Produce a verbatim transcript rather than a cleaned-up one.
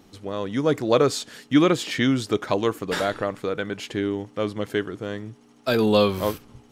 as well. You like let us you let us choose the color for the background for that image too. That was my favorite thing. I love. Oh.